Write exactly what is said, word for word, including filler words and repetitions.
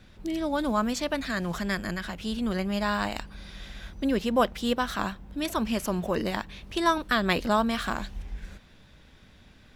ไม่รู้ว่าหนูว่าไม่ใช่ปัญหาหนูขนาดนั้นนะคะพี่ที่หนูเล่นไม่ได้อะมันอยู่ที่บทพี่ปะคะไม่สมเหตุสมผลเลยอะพี่ลองอ่านใหม่อีกรอบไหมคะ